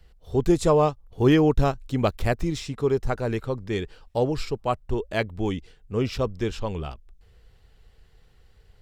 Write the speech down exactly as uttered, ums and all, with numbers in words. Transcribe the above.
হতে চাওয়া, হয়ে ওঠা কিংবা খ্যাতির শিখরে থাকা লেখকদের অবশ্যপাঠ্য এক বই নৈঃশব্দের সংলাপ